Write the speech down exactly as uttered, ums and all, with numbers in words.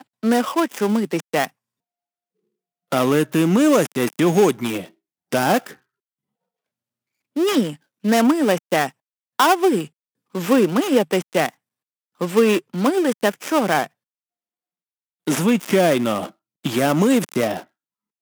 не хочу митися. Але ти милася сьогодні, так? Ні, не милася. А ви? Ви миєтеся? Ви милися вчора? Звичайно, я мився.